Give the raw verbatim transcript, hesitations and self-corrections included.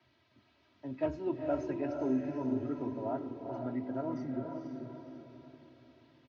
En cas d'adoptar-se aquesta última mesura cautelar, es meritaran la sentència.